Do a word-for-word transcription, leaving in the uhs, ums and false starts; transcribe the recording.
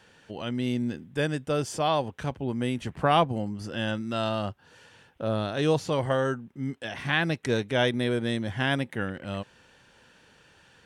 I mean, then it does solve a couple of major problems. And uh, uh, I also heard Haneker, a guy named, named Haneker, uh,